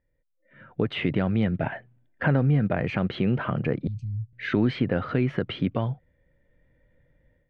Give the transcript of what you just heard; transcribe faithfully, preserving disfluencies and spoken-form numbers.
我取掉面板，看到面板上平躺着一只熟悉的黑色皮包。